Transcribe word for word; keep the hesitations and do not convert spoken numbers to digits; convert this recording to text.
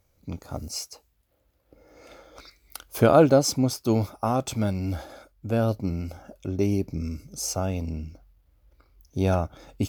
kannst. Für all das musst du atmen, werden, leben, sein. Ja, ich